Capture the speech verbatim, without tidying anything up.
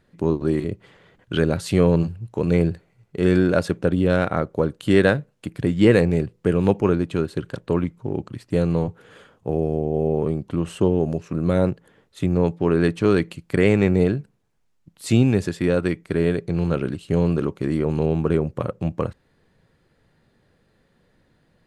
tipo de relación con él. Él aceptaría a cualquiera que creyera en él, pero no por el hecho de ser católico o cristiano o incluso musulmán, sino por el hecho de que creen en él sin necesidad de creer en una religión, de lo que diga un hombre, un, pa- un pastor.